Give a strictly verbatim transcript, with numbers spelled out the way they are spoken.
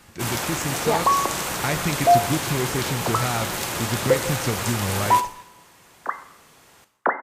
The, the kissing sucks. Yeah. I think it's a good conversation to have with a great sense of humor, right?